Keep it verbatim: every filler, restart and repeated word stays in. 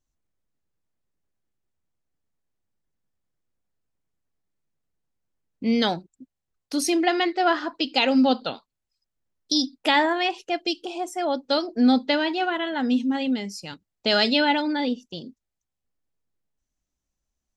No, tú simplemente vas a picar un botón y cada vez que piques ese botón no te va a llevar a la misma dimensión, te va a llevar a una distinta.